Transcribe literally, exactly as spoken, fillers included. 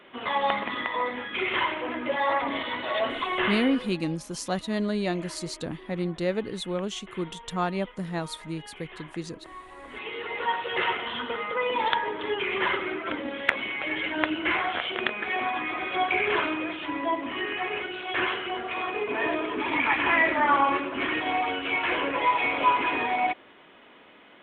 Mary Higgins, the slatternly younger sister, had endeavoured as well as she could to tidy up the house for the expected visit.